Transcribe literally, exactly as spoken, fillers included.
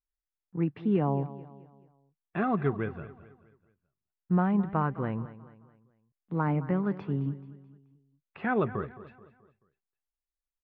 repeal, algorithm, mind-boggling, liability, calibrate.